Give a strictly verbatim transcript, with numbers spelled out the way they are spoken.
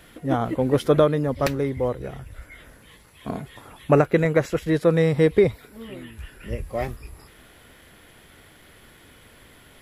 Yan, kung gusto daw ninyo pang labor, yan. Oh. Malaki na yung gastos dito ni Happy. Hmm. Yeah, kuhan.